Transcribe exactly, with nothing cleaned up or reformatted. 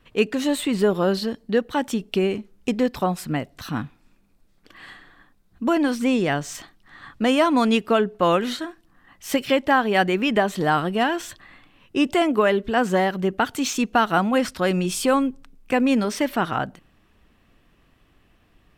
et que je suis heureuse de pratiquer et de transmettre. Buenos días, me llamo Nicole Polge, secretaria de Vidas Largas, y tengo el placer de participar a vuestra emisión Camino Sefarad.